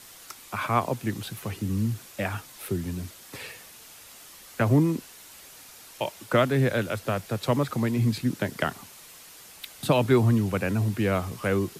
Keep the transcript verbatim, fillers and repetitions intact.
aha-oplevelse for hende er følgende. Da hun gør det her, altså da, da Thomas kommer ind i hendes liv dengang, så oplever hun jo, hvordan hun bliver revet